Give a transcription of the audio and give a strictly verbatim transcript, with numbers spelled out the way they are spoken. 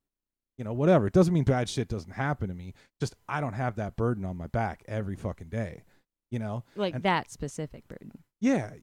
you know, whatever. It doesn't mean bad shit doesn't happen to me. Just I don't have that burden on my back every fucking day, you know? Like and, that specific burden. Yeah.